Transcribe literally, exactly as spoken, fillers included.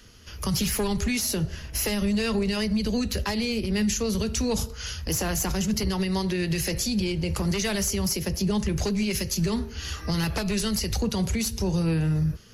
Quand il faut en plus faire une heure ou une heure et demie de route, aller et même chose, retour, ça, ça rajoute énormément de, de fatigue. Et quand déjà la séance est fatigante, le produit est fatigant, on n'a pas besoin de cette route en plus pour... Euh